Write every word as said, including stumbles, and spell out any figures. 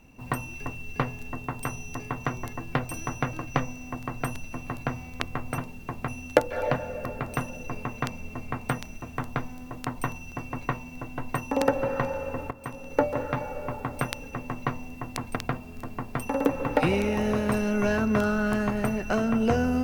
Here am I alone.